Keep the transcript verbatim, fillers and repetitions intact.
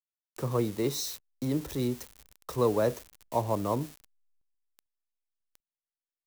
cyhoeddus un pryd clywed ohonom.